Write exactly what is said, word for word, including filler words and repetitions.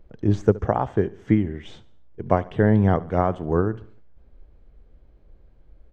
is the prophet fears that by carrying out God's word,